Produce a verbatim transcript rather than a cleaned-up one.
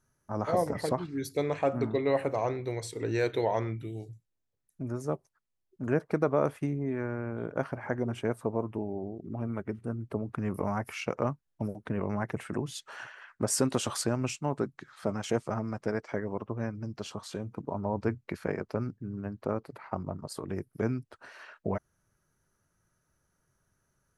على اه، حسب، محدش صح. بيستنى حد، مم. كل واحد عنده مسؤولياته وعنده. بالظبط. غير كده بقى في آه، آخر حاجة أنا شايفها برضو مهمة جدا. أنت ممكن يبقى معاك الشقة وممكن يبقى معاك الفلوس، بس أنت شخصيا مش ناضج. فأنا شايف أهم تالت حاجة برضو هي إن أنت شخصيا تبقى ناضج كفاية إن أنت تتحمل مسؤولية بنت